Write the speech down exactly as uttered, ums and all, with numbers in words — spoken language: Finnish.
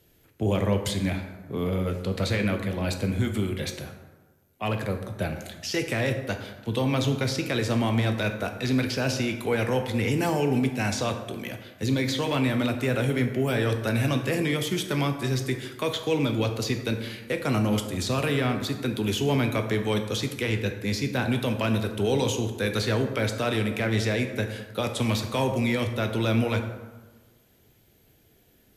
puhua Ropsin ja öö, tota seinäjokelaisten hyvyydestä. Allekirjoitatko tämän? Sekä että, mutta olen sun kanssa sikäli samaa mieltä, että esimerkiksi S I K ja Rops, niin ei nämä ollut mitään sattumia. Esimerkiksi Rovaniemellä tiedän hyvin puheenjohtaja, niin hän on tehnyt jo systemaattisesti kaksi-kolme vuotta sitten. Ekana noustiin sarjaan, sitten tuli Suomen Cupin voitto, sitten kehitettiin sitä. Nyt on painotettu olosuhteita, siellä upea stadioni, kävi siellä itse katsomassa, kaupunginjohtaja tulee mulle